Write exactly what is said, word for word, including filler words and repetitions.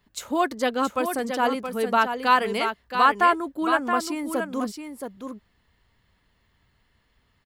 छोट जगह पर संचालित होयबाक कारणे वातानुकूलन मशीन सँ दुर